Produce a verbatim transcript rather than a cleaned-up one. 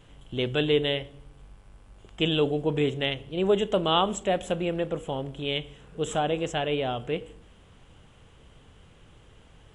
label लेना है, किन लोगों को भेजना है, यानी वो जो तमाम स्टेप्स अभी हमने परफॉर्म किए हैं वो सारे के सारे यहाँ पे